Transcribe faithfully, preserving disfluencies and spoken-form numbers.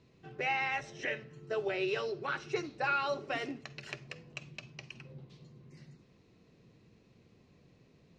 Bass, shrimp, the whale, washing dolphin.